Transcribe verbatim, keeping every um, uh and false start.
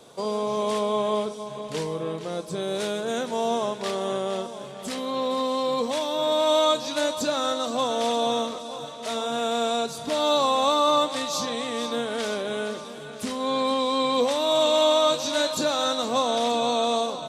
حرمت امامت تو حجر تنها از پا میشینه، تو حجر تنها